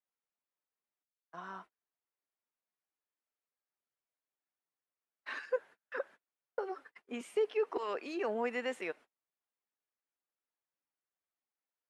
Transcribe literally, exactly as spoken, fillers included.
아.その一世休校、いい思い出ですよ。